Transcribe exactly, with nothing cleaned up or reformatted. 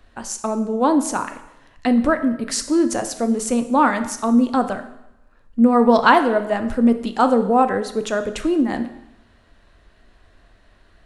us on the one side, and Britain excludes us from the Saint Lawrence on the other. Nor will either of them permit the other waters which are between them